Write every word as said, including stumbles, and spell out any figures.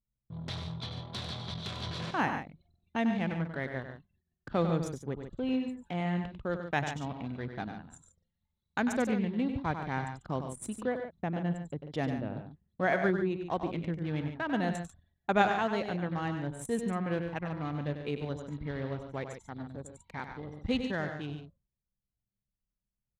Hi, I'm Hannah McGregor, co-host of Witch Please and professional angry feminist. I'm starting a new podcast called Secret Feminist Agenda, where every week I'll be interviewing feminists about how they undermine the cis-normative, heteronormative, ableist, imperialist, white supremacist, capitalist patriarchy